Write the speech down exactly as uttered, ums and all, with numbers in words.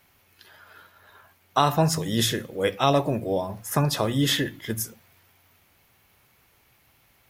阿方索一世为阿拉贡国王桑乔一世之子。